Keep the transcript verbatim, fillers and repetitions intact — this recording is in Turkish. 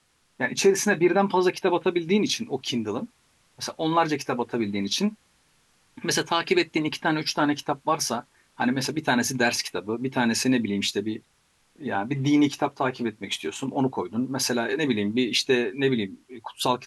Yani içerisine birden fazla kitap atabildiğin için o Kindle'ın, mesela onlarca kitap atabildiğin için, mesela takip ettiğin iki tane üç tane kitap varsa, hani mesela bir tanesi ders kitabı, bir tanesi ne bileyim işte bir, yani bir dini kitap takip etmek istiyorsun, onu koydun. Mesela ne bileyim bir işte ne bileyim kutsal